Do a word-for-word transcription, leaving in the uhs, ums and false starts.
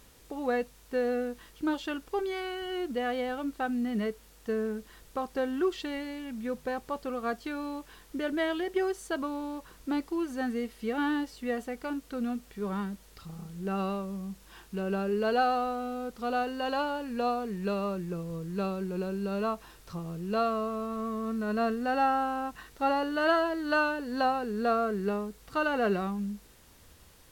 Brouette, je marche le premier, derrière une femme nénette. Porte le loucher, bio-père porte le ratio, belle-mère les bio-sabots, main cousin Zéphirin, suis à cinquante oignons de purin. Tra-la, la la la la, tra-la la la la la la la la la la la, tra-la, la la la la, tra-la la la la la la la, tra-la la la.